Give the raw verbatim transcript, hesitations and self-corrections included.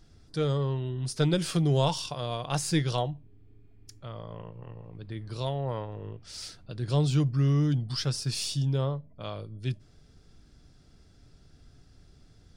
C'est un, c'est un elfe noir, euh, assez grand, euh, avec des grands, euh, des grands yeux bleus, une bouche assez fine, euh, vêtu